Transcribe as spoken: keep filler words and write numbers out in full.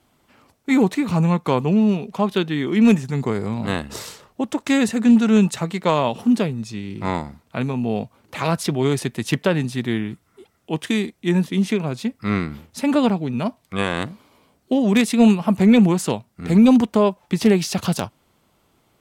이게 어떻게 가능할까? 너무 과학자들이 의문이 드는 거예요. 네. 어떻게 세균들은 자기가 혼자인지 어. 아니면 뭐 다 같이 모여있을 때 집단인지를 어떻게 얘네들 인식을 하지? 음. 생각을 하고 있나? 네. 어, 우리 지금 한 백 명 모였어. 음. 백 명부터 빛을 내기 시작하자.